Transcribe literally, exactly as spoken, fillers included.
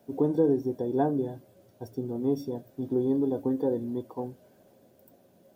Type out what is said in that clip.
Se encuentra desde Tailandia hasta Indonesia, incluyendo la cuenca del Mekong.